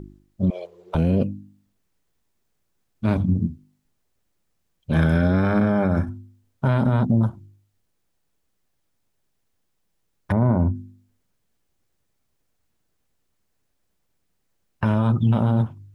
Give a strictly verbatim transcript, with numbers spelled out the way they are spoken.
อืมเหมือนอืมอ่าอ่าอ่าอ่าอ่าอ่าอ่า